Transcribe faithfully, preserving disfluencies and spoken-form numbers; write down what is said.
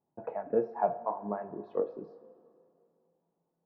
a campus have online resources.